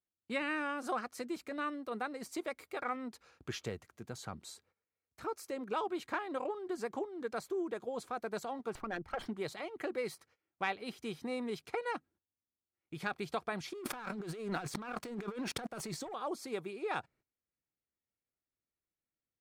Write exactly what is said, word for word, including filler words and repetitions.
»Ja, so hat sie dich genannt, und dann ist sie weggerannt«, bestätigte der Sams. »Trotzdem glaube ich keine runde Sekunde, dass du der Großvater des Onkels von ein Taschenbiers Enkel bist, weil ich dich nämlich kenne. Ich habe dich doch beim Skifahren gesehen, als Martin gewünscht hat, dass ich so aussehe wie er.«